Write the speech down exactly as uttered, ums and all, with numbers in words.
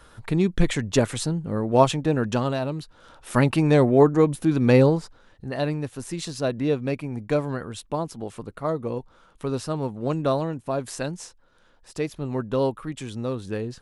Can you picture Jefferson or Washington or John Adams franking their wardrobes through the mails and adding the facetious idea of making the government responsible for the cargo for the sum of one dollar and five cents? Statesmen were dull creatures in those days.